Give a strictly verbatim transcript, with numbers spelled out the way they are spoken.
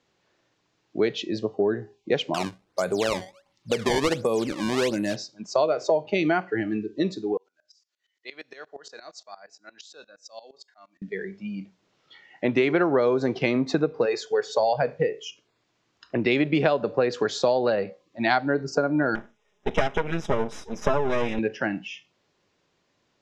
which is before Yeshmam, by the way. But David abode in the wilderness and saw that Saul came after him in the, into the wilderness. David therefore sent out spies and understood that Saul was come in very deed. And David arose and came to the place where Saul had pitched. And David beheld the place where Saul lay, and Abner the son of Ner, the captain of his host, and Saul lay in the trench.